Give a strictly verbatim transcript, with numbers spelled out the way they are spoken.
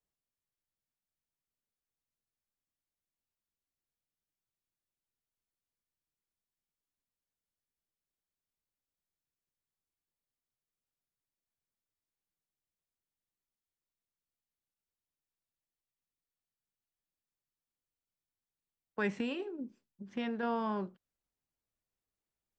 Pues sí, siendo